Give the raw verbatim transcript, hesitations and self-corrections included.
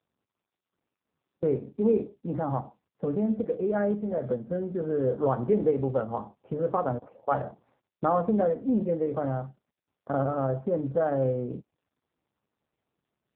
对，因为你看哈，首先这个 A I 现在本身就是软件这一部分哈，其实发展挺快的。然后现在硬件这一块呢，呃，现在